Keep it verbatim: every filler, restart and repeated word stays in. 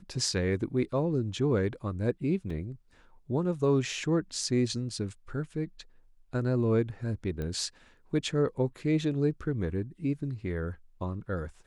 to say that we all enjoyed on that evening one of those short seasons of perfect, unalloyed happiness which are occasionally permitted even here on earth.